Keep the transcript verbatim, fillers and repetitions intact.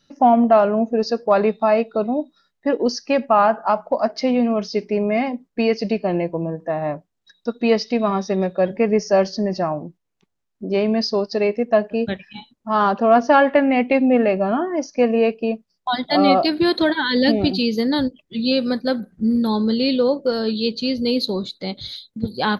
Form डालूं, फिर उसे क्वालिफाई करूं, फिर उसके बाद आपको अच्छे यूनिवर्सिटी में पीएचडी करने को मिलता है। तो पीएचडी वहां से मैं करके रिसर्च में जाऊं, यही मैं सोच रही थी, ताकि बढ़िया। हाँ थोड़ा सा अल्टरनेटिव मिलेगा ना इसके लिए कि आ, ऑल्टरनेटिव भी हो, थोड़ा अलग भी हम्म। चीज है ना। ये मतलब नॉर्मली लोग अ, ये चीज नहीं सोचते हैं।